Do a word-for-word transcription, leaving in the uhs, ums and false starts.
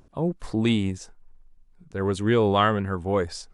Oh, please. There was real alarm in her voice.